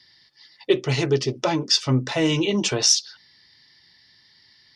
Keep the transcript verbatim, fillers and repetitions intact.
It prohibited banks from paying interest.